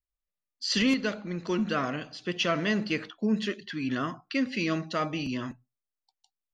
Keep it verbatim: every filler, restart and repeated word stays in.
Sriedek minn kull dar, speċjalment jekk tkun triq twila, kien fihom tagħbija.